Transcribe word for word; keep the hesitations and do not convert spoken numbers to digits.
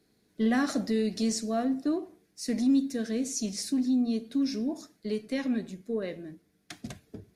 L'art de Gesualdo se limiterait s'il soulignait toujours les termes du poème.